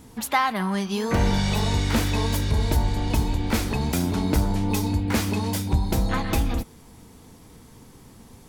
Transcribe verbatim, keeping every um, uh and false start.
I'm starting with you.